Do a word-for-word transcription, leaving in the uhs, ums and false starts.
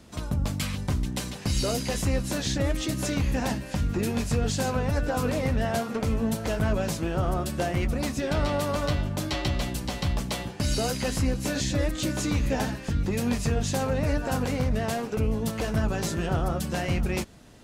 Только сердце шепчет тихо, ты уйдешь, а в это время вдруг она возьмет, да и придет. Только сердце шепчет тихо, ты уйдешь, а в это время вдруг она возьмет, да и придет.